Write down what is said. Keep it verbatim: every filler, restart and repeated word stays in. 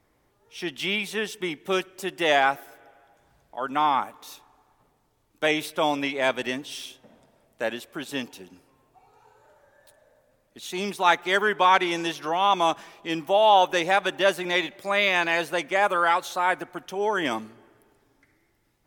Should Jesus be put to death or not, based on the evidence that is presented? It seems like everybody in this drama involved, they have a designated plan as they gather outside the praetorium.